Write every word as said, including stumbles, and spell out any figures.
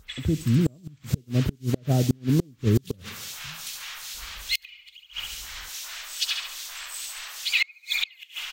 picture me. I'm used to taking my pictures like I do in the military. But